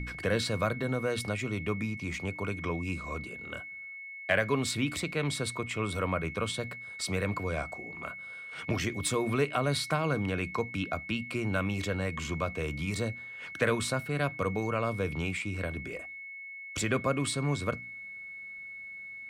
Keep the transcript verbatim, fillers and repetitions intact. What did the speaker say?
které se Vardenové snažili dobít již několik dlouhých hodin. Eragon s výkřikem se skočil z hromady trosek směrem k vojákům. Muži ucouvli, ale stále měli kopí a píky namířené k zubaté díře, kterou Saphira probourala ve vnější hradbě. Při dopadu se mu zvrt...